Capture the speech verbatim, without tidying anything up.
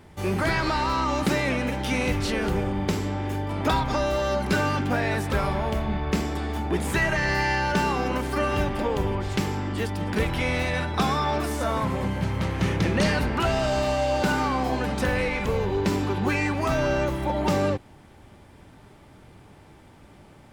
Grandma's in the kitchen, Papa's done passed on. We'd sit out on the front porch, just picking on the song. And there's blood on the table, 'cause we work for work.